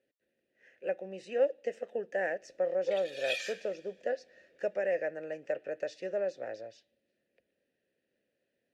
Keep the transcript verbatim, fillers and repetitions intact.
La Comissió té facultats per resoldre tots els dubtes que apareguen en la interpretació de les bases.